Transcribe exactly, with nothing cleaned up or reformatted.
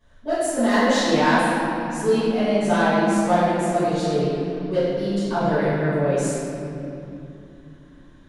What's the matter? She asked, sleep and anxiety swiping sluggishly with each other in her voice.